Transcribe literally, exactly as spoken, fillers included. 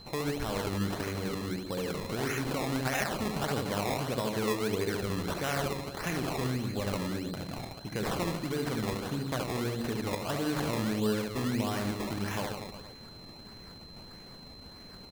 Holy Paladin thing play a version song. I actually have a vlog that I'll go over later in the sky, kind of showing what I'm doing right now. Because some students are more team-fight oriented, while others are more in line with help.